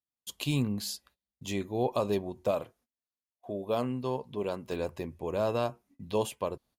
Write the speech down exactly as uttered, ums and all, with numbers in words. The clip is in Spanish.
Kings llegó a debutar, jugando durante la temporada dos partidos.